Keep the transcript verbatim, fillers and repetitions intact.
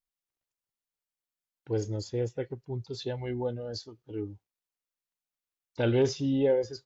Pues no sé hasta qué punto sea muy bueno eso, pero tal vez sí, a veces